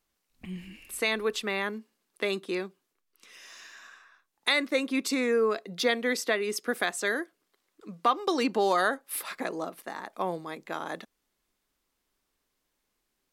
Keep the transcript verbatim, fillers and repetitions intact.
Sandwich Man, thank you. And thank you to Gender Studies Professor, Bumbly Boar. Fuck, I love that. Oh my God.